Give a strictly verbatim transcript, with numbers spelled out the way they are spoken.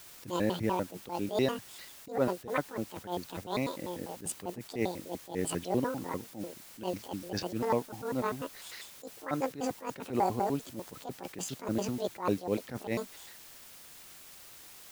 energía todo el día. Y bueno, el tema con el café, el café, eh, después de que desayuno, me hago con el desayuno lo hago con jugo de naranja. Y cuando empiezo con el café lo dejo de último. ¿Por qué? Porque esto también es un ritual. Yo el café